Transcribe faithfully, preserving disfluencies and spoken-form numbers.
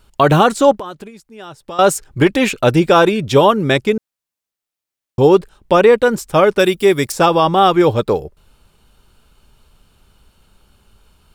અઢારસો પાંત્રીસની આસપાસ બ્રિટિશ અધિકારી જ્હોન મેકિનન ધોધ પર્યટન સ્થળ તરીકે વિકસાવવામાં આવ્યો હતો.